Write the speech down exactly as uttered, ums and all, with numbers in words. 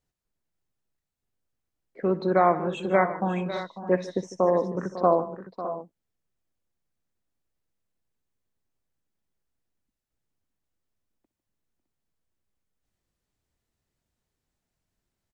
Que eu adorava jogar com isso. Deve ser só brutal. Brutal.